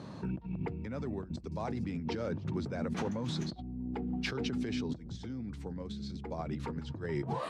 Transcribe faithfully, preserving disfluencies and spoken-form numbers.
In other words, the body being judged was that of Formosus. Church officials exhumed Formosus's body from its grave